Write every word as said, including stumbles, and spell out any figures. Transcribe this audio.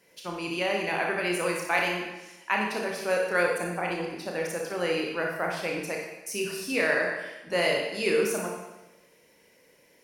social media. You know, everybody's always fighting at each other's throats and fighting with each other. So it's really refreshing to to hear that you, someone